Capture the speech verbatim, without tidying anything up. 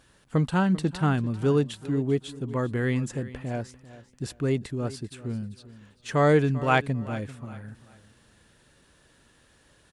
From time to time, a village through which the barbarians had passed displayed to us its ruins, charred and blackened by fire.